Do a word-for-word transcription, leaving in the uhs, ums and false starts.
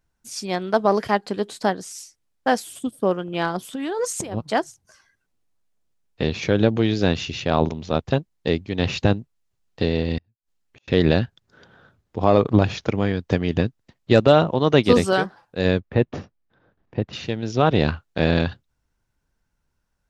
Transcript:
yanında balık her türlü tutarız. Da su sorun ya. Suyu nasıl Tamam. yapacağız? E, şöyle bu yüzden şişe aldım zaten. E, güneşten e, şeyle buharlaştırma yöntemiyle ya da ona da gerek yok. Tuzu. E, pet pet şişemiz var ya, e,